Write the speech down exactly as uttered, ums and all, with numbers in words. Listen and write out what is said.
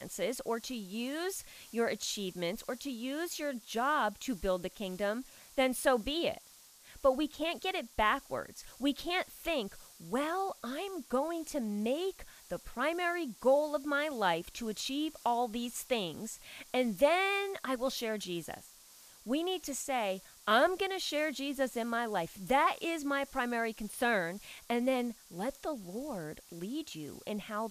or to use your achievements or to use your job to build the kingdom, then so be it. But we can't get it backwards. We can't think, well, I'm going to make the primary goal of my life to achieve all these things, and then I will share Jesus. We need to say, I'm going to share Jesus in my life. That is my primary concern. And then let the Lord lead you in how